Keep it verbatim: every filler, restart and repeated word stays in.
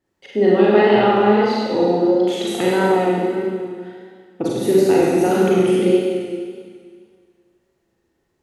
Ich bin ja neu bei der Arbeit und das Einarbeiten, also beziehungsweise die Sachen durchleben